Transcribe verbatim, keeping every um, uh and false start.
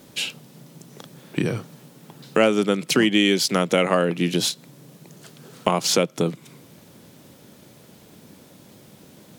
Yeah. Rather than three D is not that hard. You just offset the